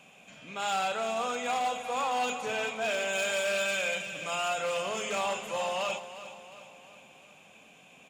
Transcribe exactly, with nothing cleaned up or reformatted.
مرو یا فاطمه، مرو یا فاطمه.